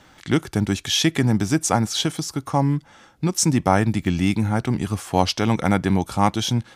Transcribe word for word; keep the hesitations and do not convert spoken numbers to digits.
Glück, denn durch Geschick in den Besitz eines Schiffes gekommen, nutzen die beiden die Gelegenheit, um ihre Vorstellung einer demokratischen